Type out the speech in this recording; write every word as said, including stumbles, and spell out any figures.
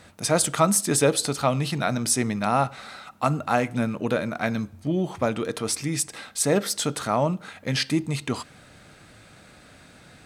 Das heißt, du kannst dir Selbstvertrauen nicht in einem Seminar aneignen oder in einem Buch, weil du etwas liest. Selbstvertrauen entsteht nicht durch